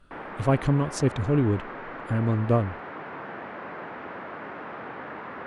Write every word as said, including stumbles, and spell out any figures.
If I come not safe to Hollywood, I am undone.